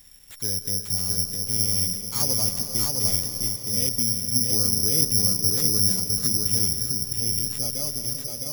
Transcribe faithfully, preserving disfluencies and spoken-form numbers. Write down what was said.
at that time, and I would like to think I would like to think maybe you were ready, but you were not prepared. And so that was